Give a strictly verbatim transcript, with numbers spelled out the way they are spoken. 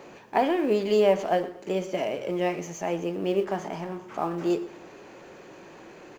I don't really have a place that I enjoy exercising maybe cause I haven't found it